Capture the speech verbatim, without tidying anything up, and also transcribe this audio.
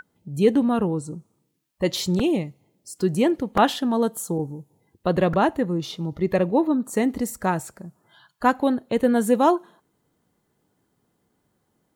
Деду Морозу. Точнее, студенту Паше Молодцову, подрабатывающему при торговом центре «Сказка». Как он это называл,